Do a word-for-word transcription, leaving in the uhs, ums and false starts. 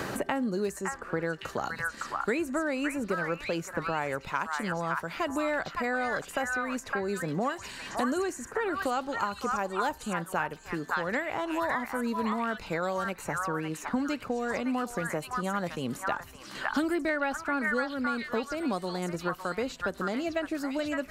And Lewis's Critter Club. Gray's Berets is going to replace the Briar Patch and will offer headwear, apparel, accessories, toys, and more. And Lewis's Critter Club will occupy the left-hand side of Pooh Corner and will offer even more apparel and accessories, home decor, and more Princess Tiana themed stuff. Hungry Bear Restaurant will remain open while the land is refurbished, but the Many Adventures of Winnie the